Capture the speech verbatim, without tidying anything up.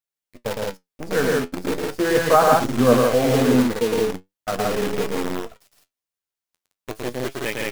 Because these are, these are serious processes. You are holding the code. It's interesting.